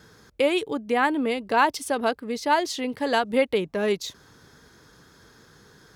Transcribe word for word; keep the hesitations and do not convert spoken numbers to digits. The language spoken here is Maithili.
एहि उद्यानमे गाछसभक विशाल शृंखला भेटैत अछि।